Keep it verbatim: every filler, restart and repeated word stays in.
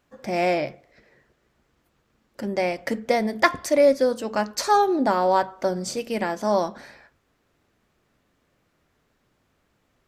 돼. 근데 그때는 딱 트레저조가 처음 나왔던 시기라서